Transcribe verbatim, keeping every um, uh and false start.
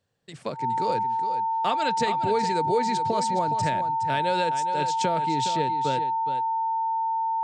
fucking good. good. I'm gonna take I'm gonna Boise. Take the Boise's, Boise's plus one ten. I know that's I know that's, that's chalky as shit, but. but